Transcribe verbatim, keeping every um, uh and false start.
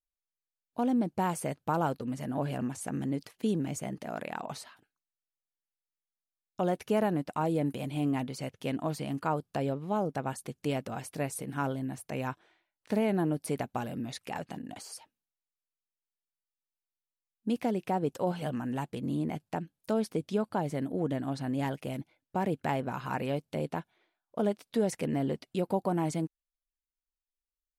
Olemme päässeet palautumisen ohjelmassamme nyt viimeiseen teoriaosaan. Olet kerännyt aiempien hengähdyshetkien osien kautta jo valtavasti tietoa stressin hallinnasta ja treenannut sitä paljon myös käytännössä. Mikäli kävit ohjelman läpi niin, että toistit jokaisen uuden osan jälkeen pari päivää harjoitteita, olet työskennellyt jo kokonaisen